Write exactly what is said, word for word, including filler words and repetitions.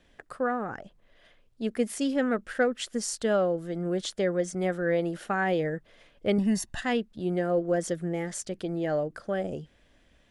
cry. You could see him approach the stove in which there was never any fire, and whose pipe, you know, was of mastic and yellow clay.